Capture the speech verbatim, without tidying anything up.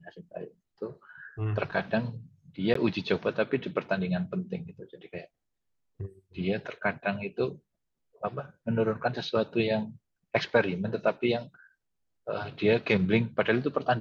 itu hmm. terkadang dia uji coba tapi di pertandingan penting gitu. Jadi kayak dia terkadang itu apa menurunkan sesuatu yang eksperimen tetapi yang uh, dia gambling padahal itu pertandingan